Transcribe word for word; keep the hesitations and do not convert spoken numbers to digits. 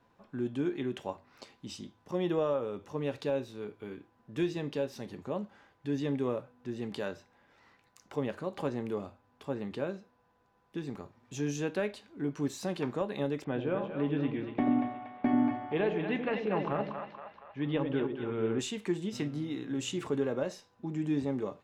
le deux et le trois. Ici, premier doigt, euh, première case, euh, deuxième case, cinquième corde, deuxième doigt, deuxième case, première corde, troisième doigt, troisième case, deuxième corde. J'attaque le pouce, cinquième corde, et index majeur, les deux aigus. Et là, je vais déplacer l'empreinte, je vais dire deux. Euh, le chiffre que je dis, c'est le, le chiffre de la basse ou du deuxième doigt.